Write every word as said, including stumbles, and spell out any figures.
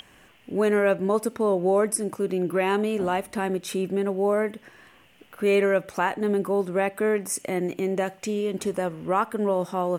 winner of multiple awards, including Grammy, Lifetime Achievement Award, creator of platinum and gold records, and inductee into the Rock and Roll Hall of